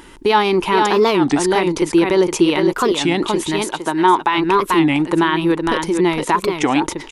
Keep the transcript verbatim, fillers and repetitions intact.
The Iron Count the alone discredited the ability and the conscientiousness of the mountebank as he named the man who had put his nose out of joint